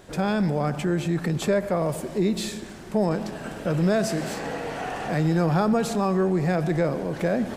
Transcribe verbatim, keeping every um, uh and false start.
Time watchers, you can check off each point of the message, and you know how much longer we have to go, okay?